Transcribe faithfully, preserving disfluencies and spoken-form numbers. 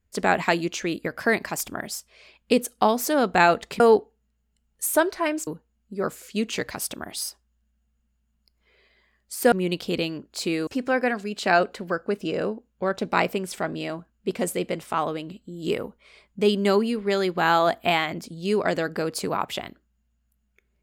about how you treat your current customers. It's also about so sometimes your future customers. So communicating to people are going to reach out to work with you or to buy things from you because they've been following you. They know you really well and you are their go-to option.